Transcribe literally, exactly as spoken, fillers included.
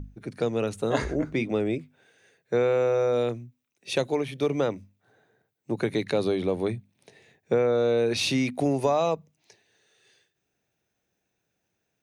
decât camera asta, un pic mai mic. Uh, și acolo și dormeam. Nu cred că e cazul aici la voi. Uh, și cumva